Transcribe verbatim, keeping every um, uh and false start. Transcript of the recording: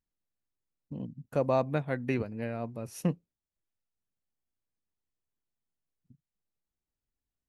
हम्म, कबाब में हड्डी बन गए आप बस।